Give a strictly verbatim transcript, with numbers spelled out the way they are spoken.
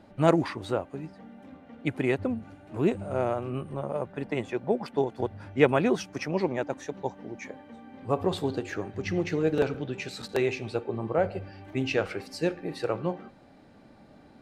нарушив заповедь, и при этом вы э, претензию к Богу, что вот, вот я молился, почему же у меня так все плохо получается. Вопрос вот о чем. Почему человек, даже будучи состоящим в законном браке, венчавшись в церкви, все равно